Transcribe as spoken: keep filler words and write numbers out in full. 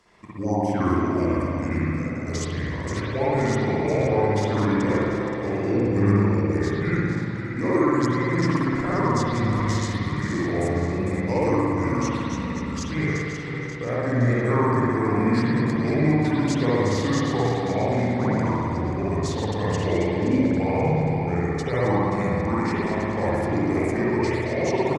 Work here alone in espionage. One is the long-run stereotype of old women always knitting. The other is the interesting patterns of inconsistency that often only other queer species understand. Back in the American Revolution, the lone troops got insist from Molly Brinker, the woman sometimes called Old Mom, ran a tavern in British-occupied Philadelphia, but she also